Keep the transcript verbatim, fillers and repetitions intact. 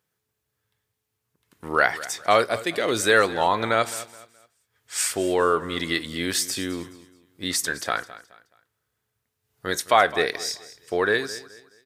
wrecked. I, I think I was there long enough for me to get used to Eastern time. I mean, it's five days. Four days?